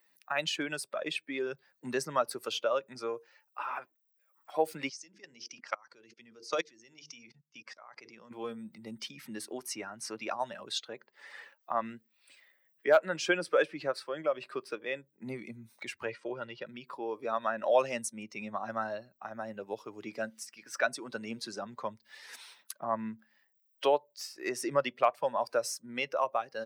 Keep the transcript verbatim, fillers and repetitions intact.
ein schönes Beispiel, um das nochmal zu verstärken, so, ah, hoffentlich sind wir nicht die Krake, oder ich bin überzeugt, wir sind nicht die, die Krake, die irgendwo im, in den Tiefen des Ozeans so die Arme ausstreckt. Ähm, wir hatten ein schönes Beispiel, ich habe es vorhin, glaube ich, kurz erwähnt, nee, im Gespräch vorher nicht am Mikro, wir haben ein All-Hands-Meeting immer einmal, einmal in der Woche, wo die ganz, das ganze Unternehmen zusammenkommt. Ähm, dort ist immer die Plattform auch, dass Mitarbeiter